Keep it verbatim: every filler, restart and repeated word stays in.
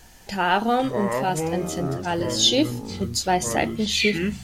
Taron umfasst ein zentrales Schiff und zwei Seitenschiffen.